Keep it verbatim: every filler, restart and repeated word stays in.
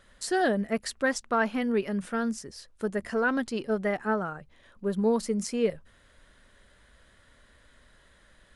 Concern expressed by Henry and Francis for the calamity of their ally was more sincere.